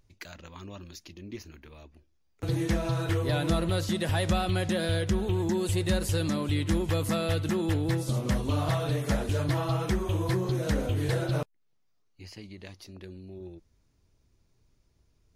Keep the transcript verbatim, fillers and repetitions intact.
ይቃረብ አንዋር መስጊድ እንዴት ነው ድባቡ ያንዋር መስጊድ ሃይባ መደዱ ሲደርስ መውሊዱ በፈድሉ ሰለላሁ ዐለይሂ ወሰለም የሰይዳችን ደሞ